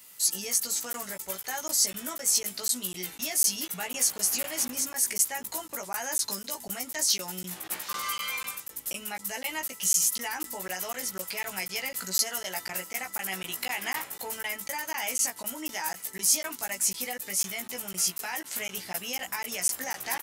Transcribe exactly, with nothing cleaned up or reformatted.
y estos fueron reportados en novecientos mil, y así varias cuestiones mismas que están comprobadas con documentación. En Magdalena Tequisistlán, pobladores bloquearon ayer el crucero de la carretera panamericana con la entrada a esa comunidad. Lo hicieron para exigir al presidente municipal, Freddy Javier Arias Plata,